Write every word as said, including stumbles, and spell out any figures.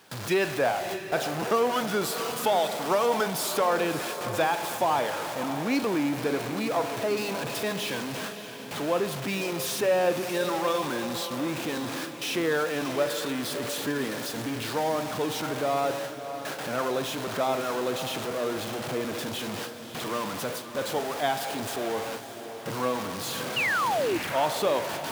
did that. That's Romans' fault. Romans started that fire. And we believe that if we are paying attention to what is being said in Romans, we can share in Wesley's experience and be drawn closer to God and our relationship with God and our relationship with others if we're paying attention to Romans. That's, that's what we're asking for in Romans. Also,